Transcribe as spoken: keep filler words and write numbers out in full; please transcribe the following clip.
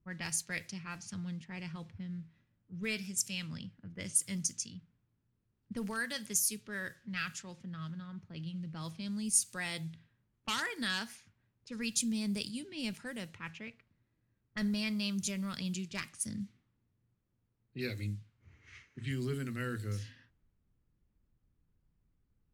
or desperate to have someone try to help him rid his family of this entity. The word of the supernatural phenomenon plaguing the Bell family spread far enough to reach a man that you may have heard of, Patrick, a man named General Andrew Jackson. Yeah, I mean, if you live in America,